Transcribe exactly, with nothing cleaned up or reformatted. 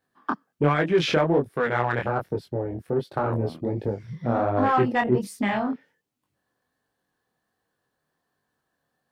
No, I just shoveled for an hour and a half this morning. First time this winter. Uh, oh, you got a big snow?